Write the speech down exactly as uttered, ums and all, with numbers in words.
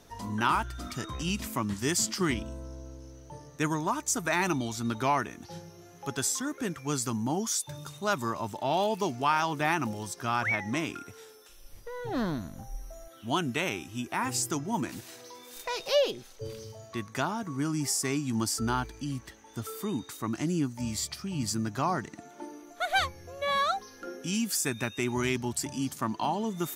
Not to eat from this tree. There were lots of animals in the garden, but the serpent was the most clever of all the wild animals God had made. Hmm. One day, he asked the woman, "Hey, Eve, did God really say you must not eat the fruit from any of these trees in the garden?" No. Eve said that they were able to eat from all of the